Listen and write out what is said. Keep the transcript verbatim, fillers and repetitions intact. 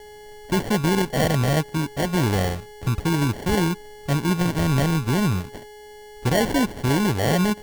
Distributed automatically everywhere, completely free, and even in many games. Did I say free, Radamix?